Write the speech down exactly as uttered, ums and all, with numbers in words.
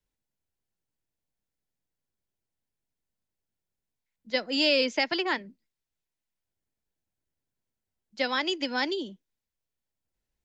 जब ये सैफ अली खान। जवानी दीवानी।